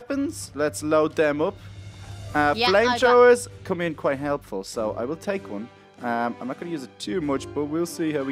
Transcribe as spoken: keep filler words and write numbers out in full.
weapons. Let's load them up. Uh, yeah, flamethrowers come in quite helpful, so I will take one. Um, I'm not going to use it too much, but we'll see how we